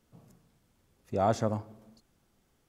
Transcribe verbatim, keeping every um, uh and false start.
في عشرة